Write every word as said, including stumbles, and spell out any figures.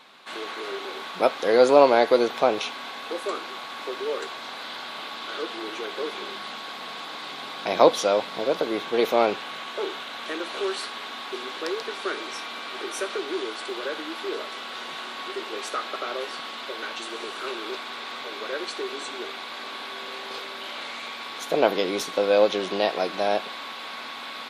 Well, there goes Little Mac with his punch. For fun, for glory. I hope you enjoy poking. I hope so. I bet that'd be pretty fun. Oh, and of course, when you play with your friends, you can set the rules to whatever you feel like. You can play stock battles, or matches with a town unit, or whatever stages you want. Still never get used to the villagers' net like that.